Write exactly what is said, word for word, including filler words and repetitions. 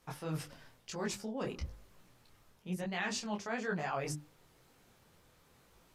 of George Floyd. He's a national treasure now. He's